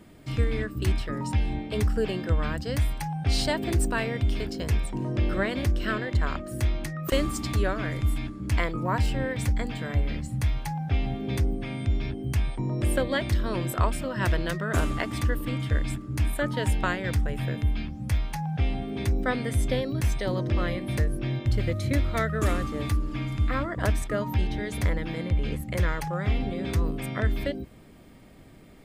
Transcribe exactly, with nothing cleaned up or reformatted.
Interior features, including garages, chef-inspired kitchens, granite countertops, fenced yards, and washers and dryers. Select homes also have a number of extra features, such as fireplaces. From the stainless steel appliances to the two-car garages, our upscale features and amenities in our brand new homes are fit